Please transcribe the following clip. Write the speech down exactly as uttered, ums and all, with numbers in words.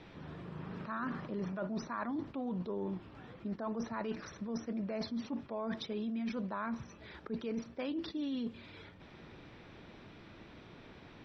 tá? Eles bagunçaram tudo. Então eu gostaria que você me desse um suporte aí, me ajudasse, porque eles têm que